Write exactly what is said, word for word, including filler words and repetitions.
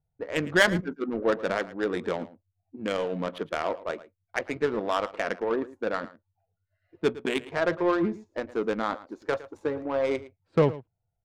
and Grammys is an award that I really don't know much about. Like, I think there's a lot of categories that aren't the big categories, and so they're not discussed the same way. So